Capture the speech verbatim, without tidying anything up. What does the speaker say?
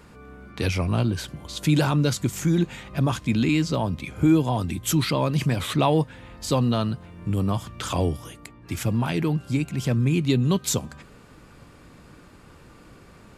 Der Journalismus. Viele haben das Gefühl, er macht die Leser und die Hörer und die Zuschauer nicht mehr schlau, sondern nur noch traurig. Die Vermeidung jeglicher Mediennutzung.